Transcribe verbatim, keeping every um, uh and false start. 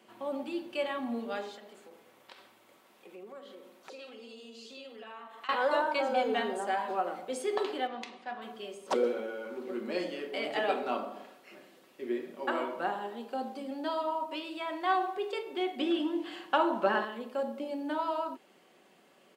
On dit qu'elle a mourage chaque fois. Et bien moi j'ai chiouli, chioula, alors qu'est-ce bien même ça. Voilà. Mais c'est nous qui l'avons fabriqué. Euh, le premier, il est un nom. Eh bien, on va... Au barricade du Nord, il y en a une petite de bing. Au barricade du Nord.